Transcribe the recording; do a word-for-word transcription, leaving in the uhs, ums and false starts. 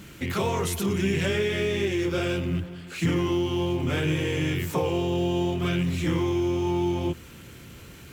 Course to the haven, human foam and human.